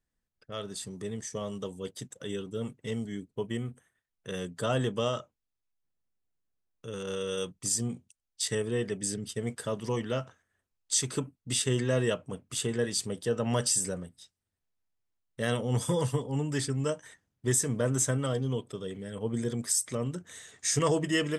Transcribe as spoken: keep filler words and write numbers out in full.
Kardeşim benim şu anda vakit ayırdığım en büyük hobim e, galiba e, bizim çevreyle, bizim kemik kadroyla çıkıp bir şeyler yapmak, bir şeyler içmek ya da maç izlemek. Yani onu, onun dışında Besim ben de seninle aynı noktadayım. Yani hobilerim kısıtlandı. Şuna hobi diyebilir